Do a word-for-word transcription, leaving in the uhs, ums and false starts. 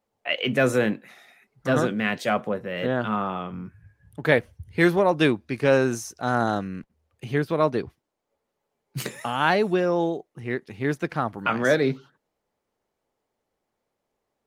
it doesn't doesn't uh-huh. match up with it. Yeah. Um, okay, here's what I'll do because um, here's what I'll do. I will here. Here's the compromise. I'm ready.